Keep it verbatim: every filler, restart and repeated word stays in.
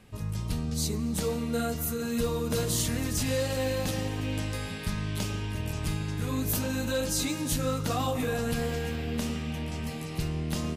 心中那自由的世界，如此的清澈高远。